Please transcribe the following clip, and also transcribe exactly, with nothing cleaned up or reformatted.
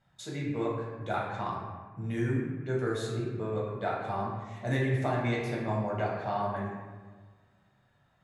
diversity book dot com. new diversity book dot com. And then you can find me at tim elmore dot com and